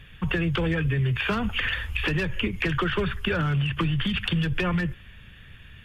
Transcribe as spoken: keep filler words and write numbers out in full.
territorial des médecins, c'est-à-dire quelque chose, un dispositif qui ne permet